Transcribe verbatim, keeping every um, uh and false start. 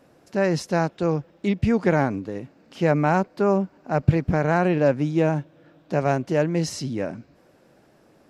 È stato il più grande, chiamato a preparare la via davanti al Messia.